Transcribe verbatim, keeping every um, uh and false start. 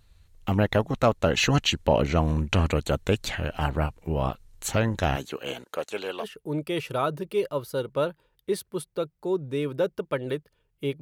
อเมริกาก็เตาเตยชัวจิปอจงจอจะเตชอาหรับว่าसंघा UN को चले लो उनके श्राद्ध के अवसर पर इस पुस्तक को देवदत्त पंडित